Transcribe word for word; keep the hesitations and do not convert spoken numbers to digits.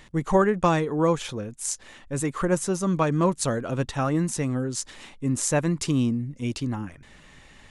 recorded by Rochlitz as a criticism by Mozart of Italian singers in seventeen eighty-nine.